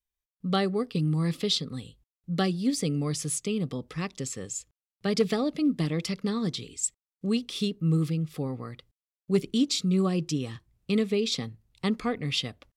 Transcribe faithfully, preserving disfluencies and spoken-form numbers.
By working more efficiently, by using more sustainable practices, by developing better technologies, we keep moving forward. With each new idea, innovation, and partnership,